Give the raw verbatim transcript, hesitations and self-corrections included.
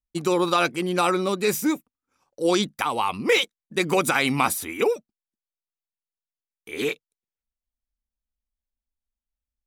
泥だらけになるのです。おいたはめでございますよ。え